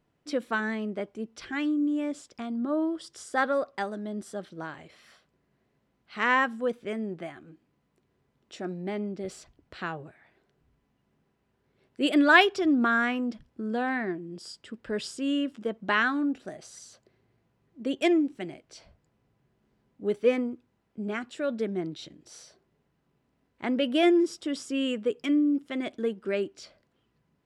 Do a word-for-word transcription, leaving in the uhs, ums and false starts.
to find that the tiniest and most subtle elements of life have within them tremendous power. The enlightened mind learns to perceive the boundless, the infinite, within natural dimensions, and begins to see the infinitely great